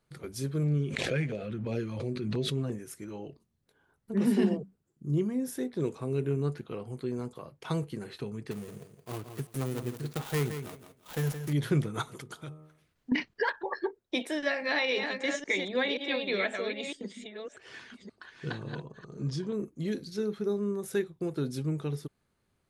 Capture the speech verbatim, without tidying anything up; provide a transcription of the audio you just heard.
だから自分に害がある場合は本当にどうしようもないんですけど、なんかその二面性っていうのを考えるようになってから本当になんか短気な人を見ても、あ、決断がめちゃくちゃ早いんだ、早すぎるんだなとか、決断が早いって確かに言われてみればそうですし、いやー自分、ゆ普段の性格を持ってる自分からする